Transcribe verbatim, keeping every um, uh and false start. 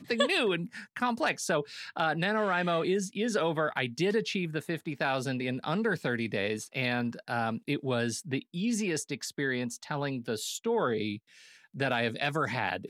something new and complex. So uh, NaNoWriMo is is over. I did achieve the fifty thousand in under thirty days, and um, it was the easiest experience telling the story that I have ever had.